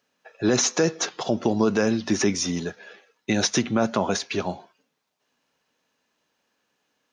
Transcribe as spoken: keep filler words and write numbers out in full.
L'esthète prend pour modèle des exils, et un stigmate en respirant.